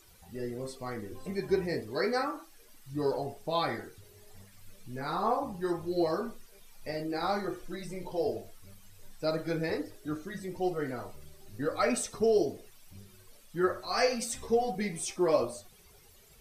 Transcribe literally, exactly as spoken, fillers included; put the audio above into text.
Yeah, you must find it. Give you a good hint. Right now, you're on fire. Now you're warm, and now you're freezing cold. Is that a good hint? You're freezing cold right now. You're ice cold. You're ice cold, baby scrubs.